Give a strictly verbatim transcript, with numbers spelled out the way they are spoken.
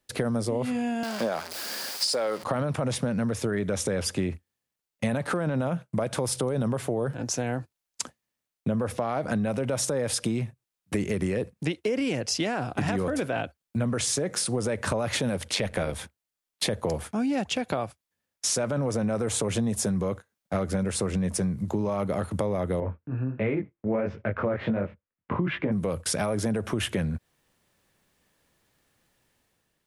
Karamazov. Yeah. Yeah. So Crime and Punishment, number three, Dostoevsky. Anna Karenina by Tolstoy, number four. That's there. Number five, another Dostoevsky, The Idiot. The Idiot, yeah. I have heard of that. Number six was a collection of Chekhov. Chekhov. Oh, yeah, Chekhov. Seven was another Solzhenitsyn book, Alexander Solzhenitsyn, Gulag Archipelago. Mm-hmm. Eight was a collection of Pushkin books, Alexander Pushkin.